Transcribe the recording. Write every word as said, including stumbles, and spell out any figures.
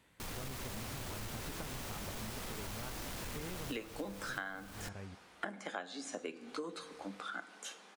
Les contraintes interagissent avec d'autres contraintes.